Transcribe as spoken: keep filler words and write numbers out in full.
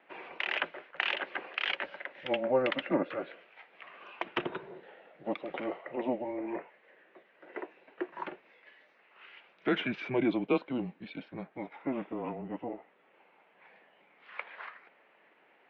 Ну, момент еще раз связь. Вот такая разобранная. Дальше из самореза вытаскиваем, естественно. Вот, это уже готово.